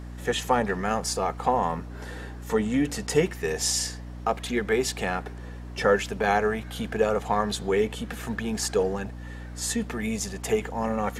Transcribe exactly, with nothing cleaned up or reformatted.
fish finder mounts dot com for you to take this up to your base camp, charge the battery, keep it out of harm's way, keep it from being stolen. Super easy to take on and off your